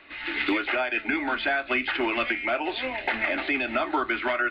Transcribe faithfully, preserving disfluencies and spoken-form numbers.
who has guided numerous athletes to Olympic medals and seen a number of his runners